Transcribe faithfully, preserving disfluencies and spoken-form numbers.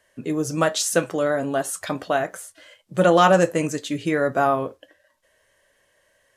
It was much simpler and less complex. But a lot of the things that you hear about